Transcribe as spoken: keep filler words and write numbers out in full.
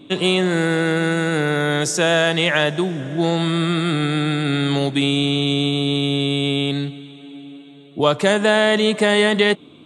الإنسان عدو مبين وكذلك يجتمع